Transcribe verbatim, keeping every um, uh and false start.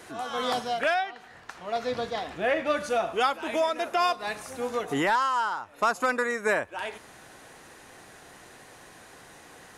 बढ़िया sir. Great. थोड़ा सा ही बचा है। Very good sir. You have to go on the top. That's too good. Yeah, first one to reach there. Right.